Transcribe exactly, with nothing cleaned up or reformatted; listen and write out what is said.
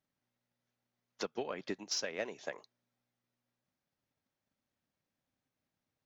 The boy didn't say anything.